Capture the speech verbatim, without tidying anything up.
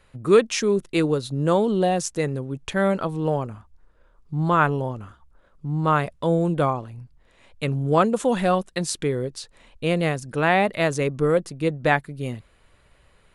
Good truth, it was no less than the return of Lorna, my Lorna, my own darling, in wonderful health and spirits, and as glad as a bird to get back again.